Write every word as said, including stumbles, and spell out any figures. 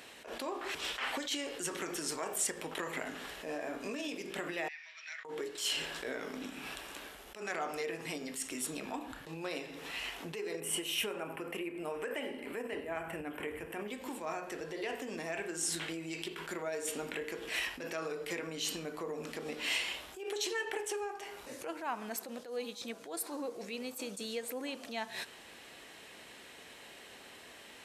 Хто хоче запротезуватися по програмі. Ми її відправляємо, вона робить панорамний рентгенівський знімок. Ми дивимося, що нам потрібно видаляти, наприклад, там лікувати, видаляти нерви з зубів, які покриваються, наприклад, металокерамічними коронками. І починаємо працювати. Програма на стоматологічні послуги у Вінниці діє з липня.